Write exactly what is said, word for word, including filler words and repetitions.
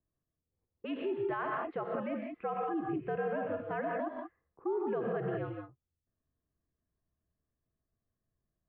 ଏହି dark chocolate truffle ଭିତରର ରସାଳତା ଖୁବ୍ ଲୋଭନୀୟ।